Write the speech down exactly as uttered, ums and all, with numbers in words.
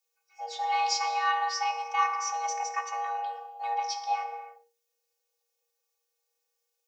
Zure saioa luze egiteak zinez kezkatzen nau ni, neure txikia.